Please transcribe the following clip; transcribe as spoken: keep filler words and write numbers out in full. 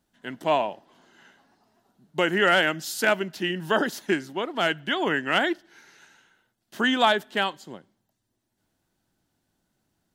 and Paul. But here I am, seventeen verses. What am I doing, right? Pre-life counseling.